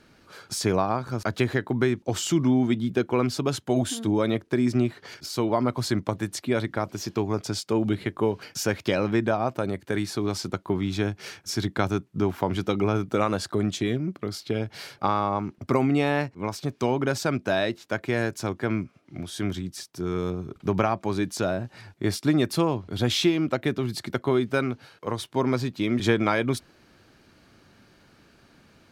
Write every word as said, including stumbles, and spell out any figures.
silách a těch jakoby osudů vidíte kolem sebe spoustu hmm. a některý z nich jsou vám jako sympatický a říkáte si, touhle cestou bych jako se chtěl vydat, a některý jsou zase takový, že si říkáte, doufám, že takhle teda neskončím prostě. A pro mě vlastně to, kde jsem teď, tak je celkem, musím říct, dobrá pozice. Jestli něco řeším, tak je to vždycky takový ten rozpor mezi tím, že na jednu